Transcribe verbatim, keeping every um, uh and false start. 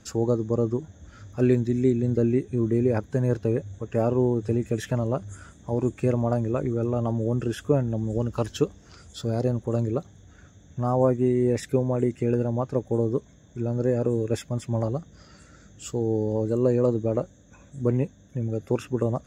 ಹೋಗೋದು ಬರೋದು ಅಲ್ಲಿಂದ ಇಲ್ಲಿ ಇಲ್ಲಿಂದ ಅಲ್ಲಿ ಇವು ಡೈಲಿ ಆಗ್ತಾನೆ ಇರ್ತವೆ. ಬಟ್ ಯಾರೂ ತಲೆ ಕೆಡಿಸ್ಕೊಳಲ್ಲ, ಅವರು ಕೇರ್ ಮಾಡೋಂಗಿಲ್ಲ. ಇವೆಲ್ಲ ನಮ್ಮ ಓನ್ ರಿಸ್ಕು ಆ್ಯಂಡ್ ನಮ್ಮ ಓನ್ ಖರ್ಚು. ಸೊ ಯಾರೇನು ಕೊಡೋಂಗಿಲ್ಲ. ನಾವಾಗಿ ರೆಸ್ಕ್ಯೂ ಮಾಡಿ ಕೇಳಿದ್ರೆ ಮಾತ್ರ ಕೊಡೋದು, ಇಲ್ಲಾಂದರೆ ಯಾರೂ ರೆಸ್ಪಾನ್ಸ್ ಮಾಡೋಲ್ಲ. ಸೊ ಅದೆಲ್ಲ ಹೇಳೋದು ಬೇಡ, ಬನ್ನಿ ನಿಮ್ಗೆ ತೋರಿಸ್ಬಿಡೋಣ.